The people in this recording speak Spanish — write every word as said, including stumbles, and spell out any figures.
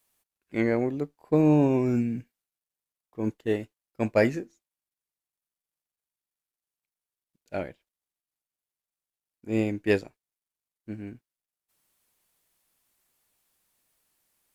Hagámoslo con... ¿Con qué? ¿Con países? A ver, eh, empieza. Ujú.